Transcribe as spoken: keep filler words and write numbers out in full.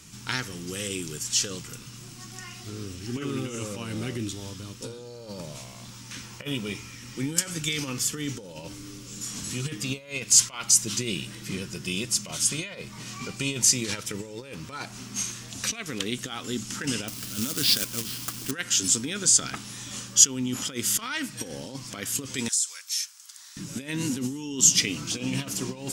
I have a way with children. Uh, you might want to notify Megan's Law about that. Oh. Anyway, when you have the game on three ball, if you hit the A, it spots the D. If you hit the D, it spots the A. But B and C, you have to roll in. But cleverly, Gottlieb printed up another set of directions on the other side. So when you play five ball by flipping a switch, then the rules change. Then you have to roll